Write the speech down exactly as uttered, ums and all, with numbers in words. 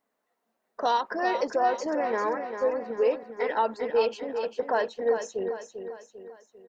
Cocker is also renowned for his wit and observations of the cultural scene.